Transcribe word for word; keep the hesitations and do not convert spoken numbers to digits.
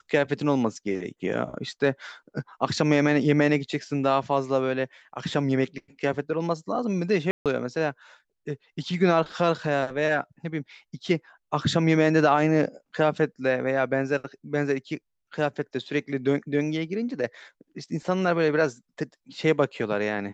kıyafetin olması gerekiyor. İşte akşam yemeğine, yemeğine gideceksin, daha fazla böyle akşam yemeklik kıyafetler olması lazım. Bir de şey oluyor mesela, e, iki gün arka arkaya veya ne bileyim iki akşam yemeğinde de aynı kıyafetle veya benzer benzer iki kıyafetle sürekli dön- döngüye girince de işte insanlar böyle biraz te- şeye bakıyorlar yani.